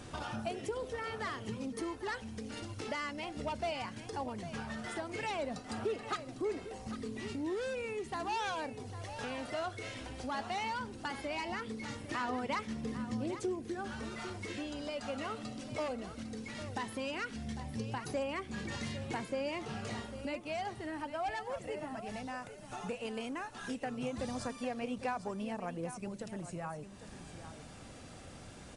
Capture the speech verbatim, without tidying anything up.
Enchufla, dame, enchufla, dame, guapea, vámonos. Sombrero, uy, sabor. Eso, guapeo, paséala. Ahora, enchuflo, dile que no o no. Pasea, pasea, pasea. Me quedo, se nos acabó la música. María Elena de Elena, y también tenemos aquí a América Bonilla Ramírez, así que muchas felicidades.